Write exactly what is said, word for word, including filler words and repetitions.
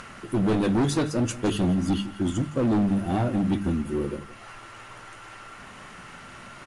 wenn der Durchsatzansprecher sich superlinear entwickeln würde.